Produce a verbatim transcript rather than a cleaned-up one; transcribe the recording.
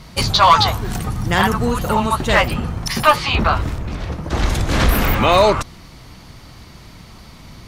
is charging. Nano boost almost ready. Spasiba. Mount.